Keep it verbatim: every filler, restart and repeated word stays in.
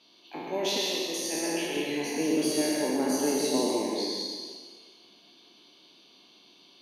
A portion of the cemetery has been reserved for Muslim soldiers.